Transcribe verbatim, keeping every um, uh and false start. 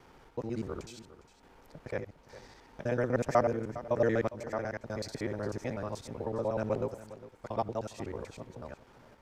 levers. Okay. And we're going to try to evaluate next to the Finland or well with a cobble tube or something else.